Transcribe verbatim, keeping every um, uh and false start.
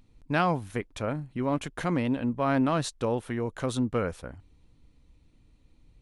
Now, Victor, you are to come in and buy a nice doll for your cousin Bertha.